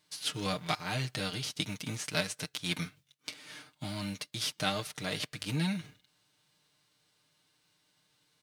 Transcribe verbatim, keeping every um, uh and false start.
zur Wahl der richtigen Dienstleister geben. Und ich darf gleich beginnen.